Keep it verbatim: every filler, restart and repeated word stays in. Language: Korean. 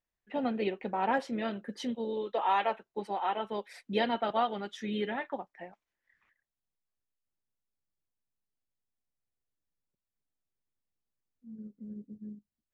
불편한데 이렇게 말하시면 그 친구도 알아듣고서 알아서 미안하다고 하거나 주의를 할 것 같아요. 음 음 음.